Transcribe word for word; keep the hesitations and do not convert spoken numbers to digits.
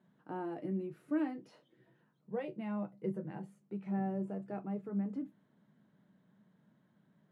Uh, in the front, right now, is a mess because I've got my fermented